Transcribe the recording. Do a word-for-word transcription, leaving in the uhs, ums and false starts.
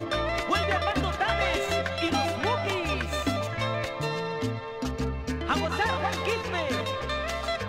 Vuelve Armando Taves y los Mukis. A gozar, Juan Quispe.